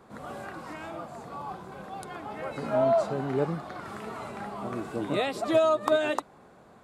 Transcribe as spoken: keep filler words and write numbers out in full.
nine, ten, eleven. Yes, Joe, bud!